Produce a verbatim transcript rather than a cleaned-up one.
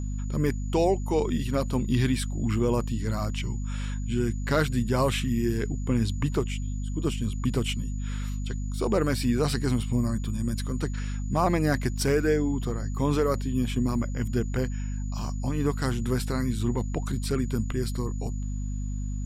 Tam je toľko ich na tom ihrisku, už veľa tých hráčov, že každý ďalší je úplne zbytočný, skutočne zbytočný. Čak zoberme si, zase keď sme spomínali tu Nemecko, tak máme nejaké cé dé ú, ktorá je konzervatívnejšie, máme ef dé pé a oni dokážu dve strany zhruba pokryť celý ten priestor od